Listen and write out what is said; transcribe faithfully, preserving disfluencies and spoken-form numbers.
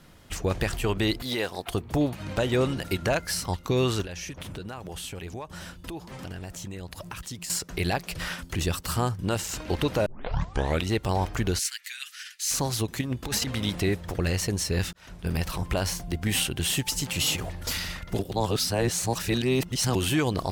Fois perturbé hier entre Pau, Bayonne et Dax, en cause la chute d'un arbre sur les voies, tôt dans la matinée entre Artix et Lac, plusieurs trains, neuf au total, paralysés pendant plus de cinq heures, sans aucune possibilité pour la S N C F de mettre en place des bus de substitution. Pour dans Ressailles, sans filer, aux urnes